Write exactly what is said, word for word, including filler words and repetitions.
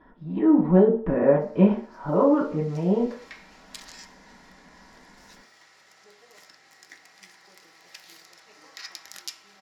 You will burn a hole in me.